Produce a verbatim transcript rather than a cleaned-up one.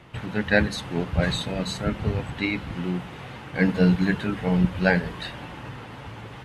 Through the telescope I saw a circle of deep blue and the little round planet.